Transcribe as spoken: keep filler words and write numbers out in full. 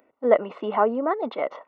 Let me see how you manage it.